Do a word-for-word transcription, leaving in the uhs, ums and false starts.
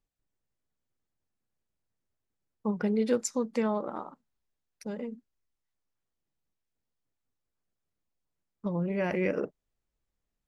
我感觉就错掉了啊。对，哦，越来越恶